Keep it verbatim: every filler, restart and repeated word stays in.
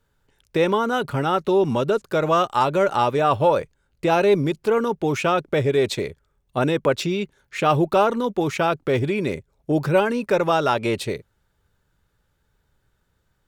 તેમાંના ઘણા તો મદદ કરવા આગળ આવ્યા હોય, ત્યારે મિત્રનો પોશાક પહેરે છે, અને પછી, શાહુકારનો પોશાક પહેરીને, ઉઘરાણી કરવા લાગે છે.